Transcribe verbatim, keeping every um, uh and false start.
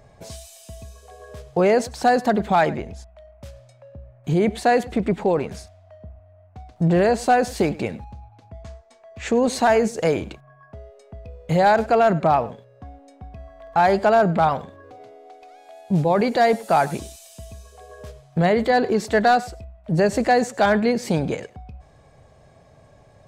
waist size thirty-five inch, hip size fifty-four inch, dress size sixteen, shoe size eight, hair color brown, eye color brown, body type curvy. Marital status, Jessica is currently single.